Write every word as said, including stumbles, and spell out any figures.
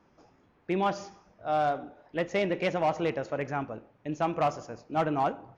P MOS, uh, let's say in the case of oscillators, for example, in some processes, not in all,